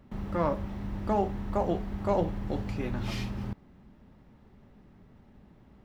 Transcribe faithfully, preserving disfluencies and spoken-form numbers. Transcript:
ก็ก็ก็โอก็โอเคนะครับ